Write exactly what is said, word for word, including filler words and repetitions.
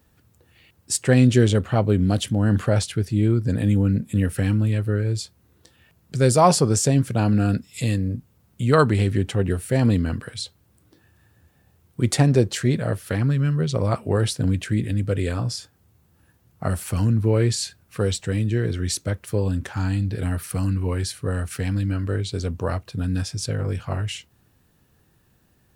Strangers are probably much more impressed with you than anyone in your family ever is. But there's also the same phenomenon in your behavior toward your family members. We tend to treat our family members a lot worse than we treat anybody else. Our phone voice for a stranger is respectful and kind, and our phone voice for our family members is abrupt and unnecessarily harsh.